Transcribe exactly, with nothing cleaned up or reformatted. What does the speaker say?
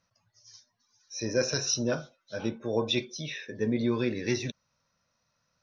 Ces assassinats avaient pour objectif d'améliorer les résultats